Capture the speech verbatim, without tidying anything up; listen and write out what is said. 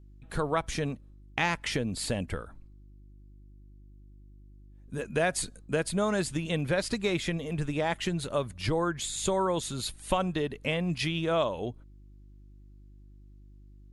Corruption Action Center. That's that's known as the Investigation into the Actions of George Soros's funded N G O,